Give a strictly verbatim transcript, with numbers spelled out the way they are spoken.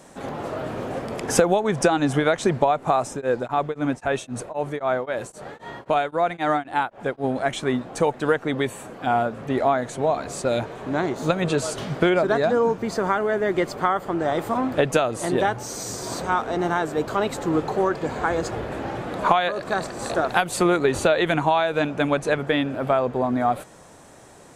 So what we've done is we've actually bypassed the, the hardware limitations of the iOS by writing our own app that will actually talk directly with uh, the I X Y. So nice. Let me just boot so up the app. So that little piece of hardware there gets power from the iPhone? It does, and yeah. that's how, and it has Iconics to record the highest higher broadcast stuff. Absolutely. So even higher than, than what's ever been available on the iPhone.